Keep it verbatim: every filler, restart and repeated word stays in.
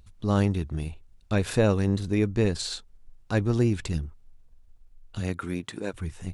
blinded me. I fell into the abyss. I believed him. I agreed to everything.